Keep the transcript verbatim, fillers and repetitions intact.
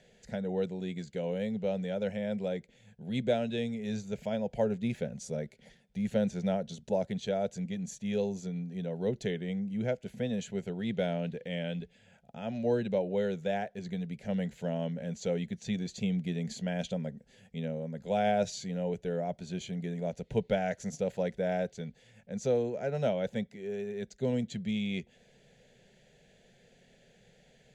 It's kind of where the league is going. But on the other hand, like, rebounding is the final part of defense. Like, defense is not just blocking shots and getting steals and, you know, rotating. You have to finish with a rebound, and I'm worried about where that is going to be coming from. And so you could see this team getting smashed on the, you know, on the glass, you know, with their opposition getting lots of putbacks and stuff like that. And, and so I don't know. I think it's going to be